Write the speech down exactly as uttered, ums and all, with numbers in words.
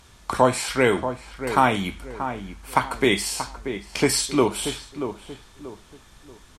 croesryw, caib, ffacbys, clustlws.